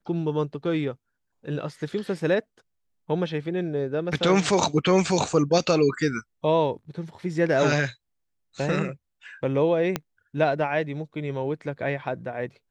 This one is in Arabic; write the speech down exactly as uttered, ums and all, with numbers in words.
تكون منطقيه. ان اصل في مسلسلات هم شايفين ان ده مثلا، بتنفخ بتنفخ في البطل وكده. اه بتنفخ فيه زياده قوي، آه. فاهم؟ فاللي هو ايه، لا ده عادي ممكن يموت لك اي حد عادي.